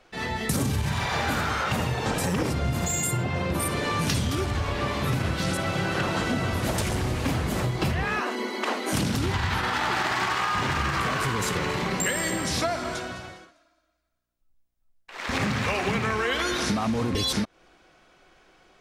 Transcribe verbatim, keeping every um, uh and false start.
Game set! The winner is...